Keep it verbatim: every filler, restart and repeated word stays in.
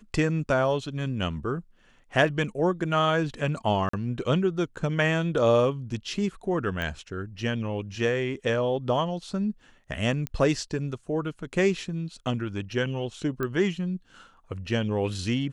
ten thousand in number, had been organized and armed under the command of the chief quartermaster, General J L Donaldson, and placed in the fortifications under the general supervision of General Z